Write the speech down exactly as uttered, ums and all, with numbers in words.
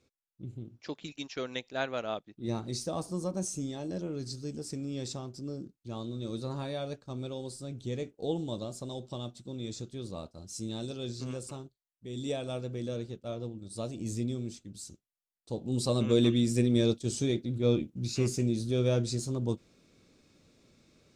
Hı hı. Çok ilginç örnekler var abi. Ya işte aslında zaten sinyaller aracılığıyla senin yaşantını planlanıyor. O yüzden her yerde kamera olmasına gerek olmadan sana o panoptikonu yaşatıyor zaten. Sinyaller Hı aracılığıyla hı, sen belli yerlerde belli hareketlerde bulunuyorsun. Zaten izleniyormuş gibisin. Toplum sana hı böyle hı, bir izlenim yaratıyor. Sürekli gö- bir şey hı seni izliyor veya bir şey sana bakıyor.